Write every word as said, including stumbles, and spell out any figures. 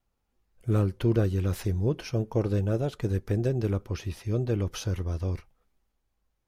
La altura y el acimut son coordenadas que dependen de la posición del observador.